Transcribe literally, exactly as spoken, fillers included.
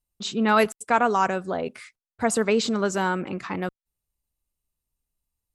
you know, it's got a lot of like preservationism and kind of